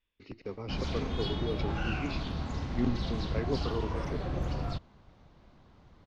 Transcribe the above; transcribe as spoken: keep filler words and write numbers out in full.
Petita bassa per afavorir els amfibis i un pont d'aigua per al recer.